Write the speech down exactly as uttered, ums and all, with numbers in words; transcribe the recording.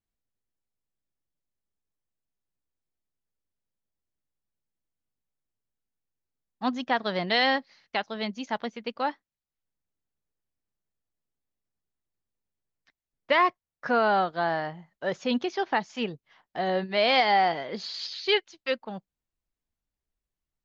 On dit quatre-vingt-neuf, quatre-vingt-dix, après c'était quoi? D'accord. euh, euh, c'est une question facile, Euh, mais euh, je suis un petit peu con.